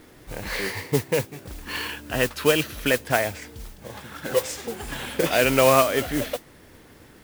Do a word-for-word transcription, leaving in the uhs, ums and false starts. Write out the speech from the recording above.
I had twelve flat tires. I don't know how if you